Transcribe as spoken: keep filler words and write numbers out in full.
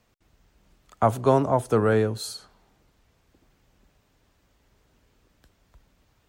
I've gone off the rails.